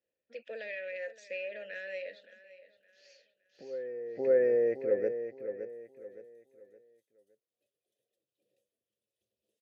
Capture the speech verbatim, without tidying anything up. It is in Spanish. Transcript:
Tipo la gravedad cero, nada de eso. Pues, pues creo que, creo que, creo que.